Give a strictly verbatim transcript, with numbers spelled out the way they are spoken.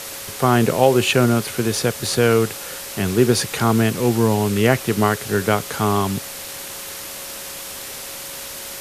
Find all the show notes for this episode and leave us a comment over on the active marketer dot com